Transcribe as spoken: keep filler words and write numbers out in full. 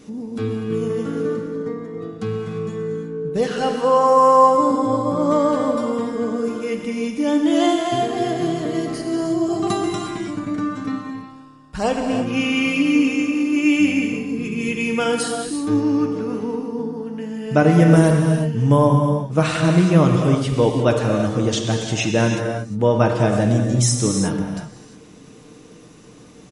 به هوای دیدن تو پر میگیریم از تو دونه. برای من، ما و همه آنهایی که با او و ترانه‌هایش قد کشیدند باور کردنی نیست و نبود.